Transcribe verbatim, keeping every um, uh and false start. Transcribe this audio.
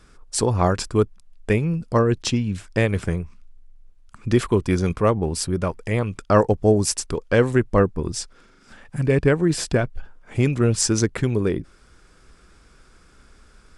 so hard to attain or achieve anything. Difficulties and troubles without end are opposed to every purpose, and at every step hindrances accumulate.